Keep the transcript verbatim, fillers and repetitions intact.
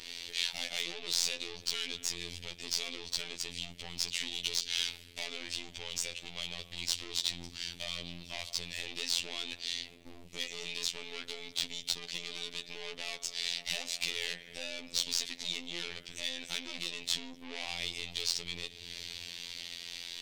I, I almost said alternative, but these other alternative viewpoints are really just other viewpoints that we might not be exposed to um, often. And this one, in this one we're going to be talking a little bit more about healthcare, um, specifically in Europe, and I'm going to get into why in just a minute.